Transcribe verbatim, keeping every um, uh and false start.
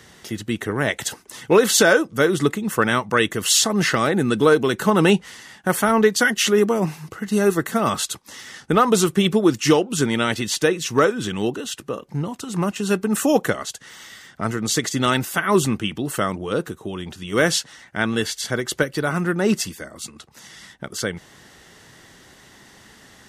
to be correct. Well, if so, those looking for an outbreak of sunshine in the global economy have found it's actually, well, pretty overcast. The numbers of people with jobs in the United States rose in August, but not as much as had been forecast. one hundred sixty-nine thousand people found work, according to the U S. Analysts had expected one hundred eighty thousand. At the same